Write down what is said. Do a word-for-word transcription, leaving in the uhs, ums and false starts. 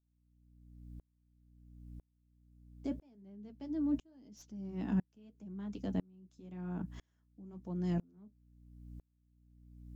Depende, depende mucho, este, a qué temática también quiera uno poner, ¿no?